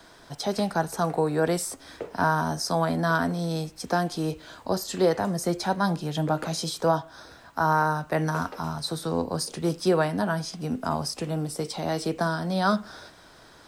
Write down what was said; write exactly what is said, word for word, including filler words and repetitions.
차진 가르상고 요레스 아 소에나 아니 지단기 오스트레일리아 담세 차단기 rem바 카시시도 아 베나 아 소소 오스트레일리아 지와이나 랑시기 오스트레일리아 메세 차야지다 아니야